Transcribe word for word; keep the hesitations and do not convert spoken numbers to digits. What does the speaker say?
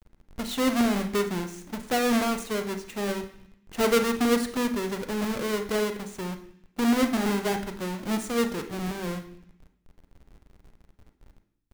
A shrewd man of business, a thorough master of his trade, troubled with no scruples of honor or of delicacy, he made money rapidly and saved it when new.